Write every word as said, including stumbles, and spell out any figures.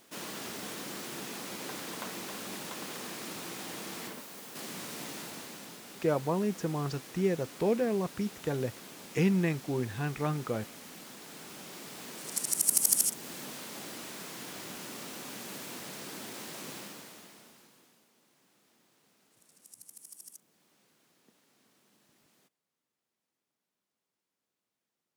Kea valitsemaansa tiedä todella pitkälle ennen kuin hän rankaisi.